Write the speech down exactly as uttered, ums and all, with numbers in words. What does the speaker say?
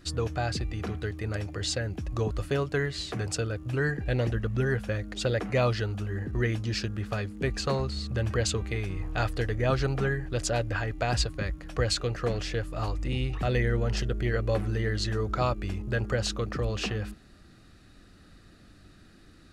the opacity to thirty-nine percent. Go to filters, then select blur, and under the blur effect, select Gaussian blur. Radius should be five pixels, then press OK. After the Gaussian blur, let's add the high pass effect. Press Control Shift Alt E. A layer one should appear above layer zero copy, then press Control Shift